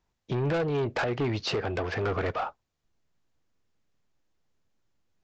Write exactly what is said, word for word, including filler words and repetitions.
인간이 달계 위치에 간다고 생각을 해봐.